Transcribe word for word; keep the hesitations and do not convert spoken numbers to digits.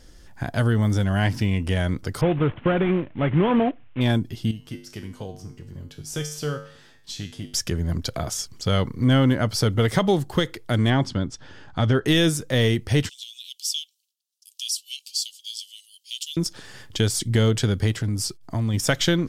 Everyone's interacting again. The colds are spreading like normal, and he keeps getting colds and giving them to his sister. She keeps giving them to us. So no new episode, but a couple of quick announcements. Uh, there is a Patrons episode this week. So for those of you who are patrons, just go to the Patrons only section